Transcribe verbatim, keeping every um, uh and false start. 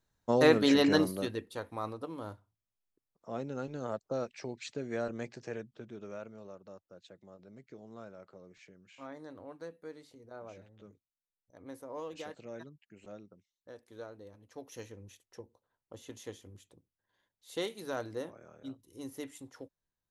Evet, Olmuyor çünkü birilerinden yanında. istiyordu hep çakma, anladın mı? Aynen aynen, hatta çoğu kişi de vermekte tereddüt ediyordu. Vermiyorlardı hatta çakma. Demek ki onunla alakalı bir şeymiş. Aynen, orada hep böyle şeyler var yani. Şaşırttım. Yani mesela o Shutter gerçekten, Island güzeldi. evet, güzeldi yani. Çok şaşırmıştım. Çok aşırı şaşırmıştım. Şey güzeldi. Bayağı ya. In- Inception çok